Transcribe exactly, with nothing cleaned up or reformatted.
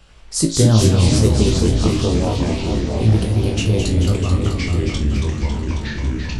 Sit down, said Dick after a while, indicating a chair to Nilbur.